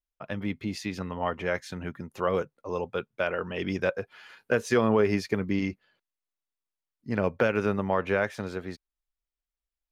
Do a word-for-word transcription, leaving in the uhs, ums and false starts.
M V P season Lamar Jackson who can throw it a little bit better. Maybe that that's the only way he's going to be, you know, better than Lamar Jackson is if he's